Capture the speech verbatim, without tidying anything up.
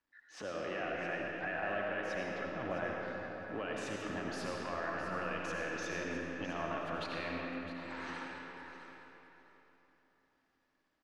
So yeah, I mean, I, I, I like what I seen from what I what I see from him so far. I'm really excited to see him, you know, in that first game.